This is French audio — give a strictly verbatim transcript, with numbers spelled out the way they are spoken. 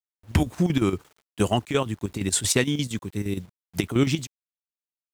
beaucoup de, de rancœur du côté des socialistes, du côté d'écologie,